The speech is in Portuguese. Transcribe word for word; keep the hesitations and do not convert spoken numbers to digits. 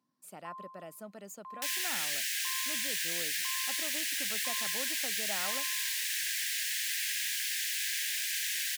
Será a preparação para a sua próxima aula. No dia de hoje, aproveite que você acabou de fazer a aula